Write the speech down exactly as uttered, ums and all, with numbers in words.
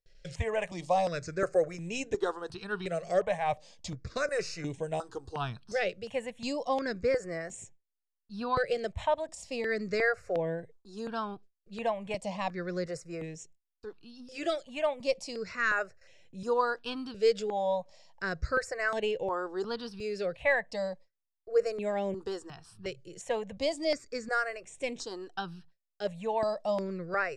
and theoretically violence, and therefore we need the government to intervene on our behalf to punish you for noncompliance. Right, because if you own a business, you're in the public sphere, and therefore you don't you don't get to have your religious views. You don't you don't get to have your individual uh, personality or religious views or character within your own business. The, so the business is not an extension of of your own rights.